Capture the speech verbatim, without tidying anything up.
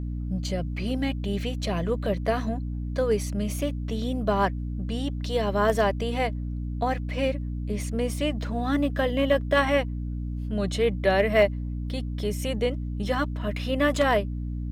जब भी मैं टीवी चालू करता हूँ तो इसमें से तीन बार बीप की आवाज़ आती है और फिर इसमें से धुआँ निकलने लगता है। मुझे डर है कि किसी दिन यह फट ही न जाए।